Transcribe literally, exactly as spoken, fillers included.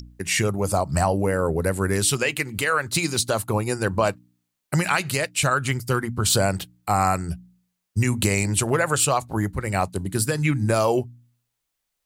it should without malware or whatever it is. So they can guarantee the stuff going in there. But I mean, I get charging thirty percent on new games or whatever software you're putting out there, because then you know